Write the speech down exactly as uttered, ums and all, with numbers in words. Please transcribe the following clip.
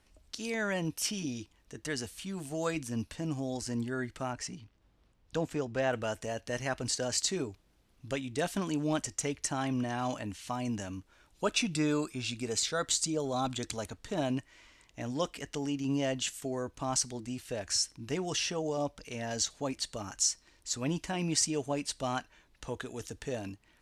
guarantee that there's a few voids and pinholes in your epoxy. Don't feel bad about that. That happens to us too. But you definitely want to take time now and find them. What you do is you get a sharp steel object like a pen and look at the leading edge for possible defects. They will show up as white spots. So anytime you see a white spot, poke it with the pen.